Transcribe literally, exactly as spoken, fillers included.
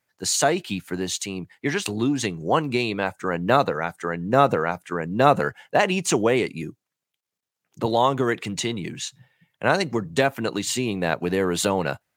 the psyche for this team. You're just losing one game after another, after another, after another. That eats away at you the longer it continues. And I think we're definitely seeing that with Arizona.